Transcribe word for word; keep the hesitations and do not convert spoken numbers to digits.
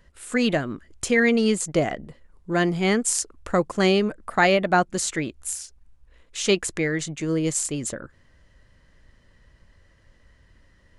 Freedom, tyranny's dead. Run hence, proclaim, cry it about the streets. Shakespeare's Julius Caesar.